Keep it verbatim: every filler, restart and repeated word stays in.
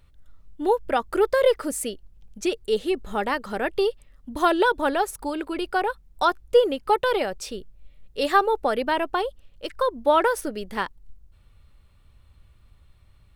ମୁଁ ପ୍ରକୃତରେ ଖୁସି ଯେ ଏହି ଭଡ଼ା ଘରଟି ଭଲ ଭଲ ସ୍କୁଲଗୁଡ଼ିକର ଅତି ନିକଟରେ ଅଛି। ଏହା ମୋ ପରିବାର ପାଇଁ ଏକ ବଡ଼ ସୁବିଧା।